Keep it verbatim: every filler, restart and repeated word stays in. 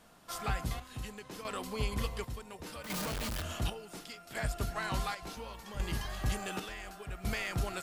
Like in the gutter, we ain't looking for no cutty money. Hoes get passed around like drug money. In the land where the man wanna